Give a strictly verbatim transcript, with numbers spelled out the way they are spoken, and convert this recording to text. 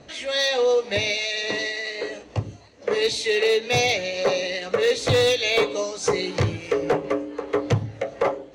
Joint au maire, monsieur le maire, monsieur les conseillers.